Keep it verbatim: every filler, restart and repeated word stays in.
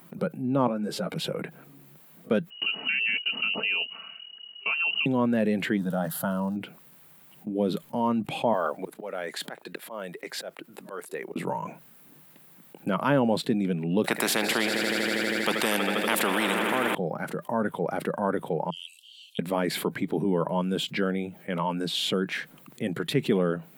but not on this episode. But on that entry that I found was on par with what I expected to find, except the birth date was wrong. Now, I almost didn't even look at this entry, but then after reading article after article after article on advice for people who are on this journey and on this search, in particular,